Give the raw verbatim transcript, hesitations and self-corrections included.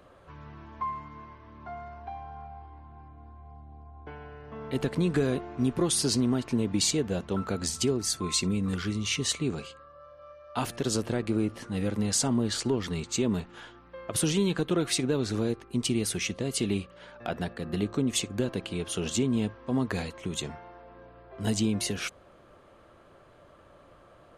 Эта книга не просто занимательная беседа о том, как сделать свою семейную жизнь счастливой. Автор затрагивает, наверное, самые сложные темы, обсуждение которых всегда вызывает интерес у читателей, однако далеко не всегда такие обсуждения помогают людям. Надеемся, что